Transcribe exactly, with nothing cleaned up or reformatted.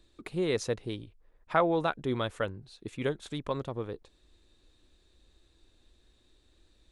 "Look here," said he, "how will that do, my friends, if you don't sleep on the top of it?"